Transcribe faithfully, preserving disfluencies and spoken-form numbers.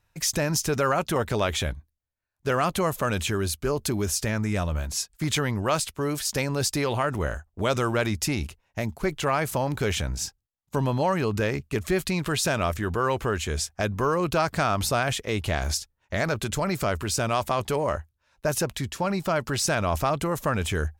extends to their outdoor collection. Their outdoor furniture is built to withstand the elements, featuring rust-proof stainless steel hardware, weather-ready teak, and quick-dry foam cushions. For Memorial Day, get fifteen percent off your Burrow purchase at burrow.com slash ACAST and up to twenty-five percent off outdoor. That's up to twenty-five percent off outdoor furniture